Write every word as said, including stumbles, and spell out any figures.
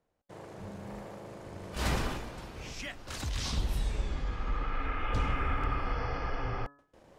Shit!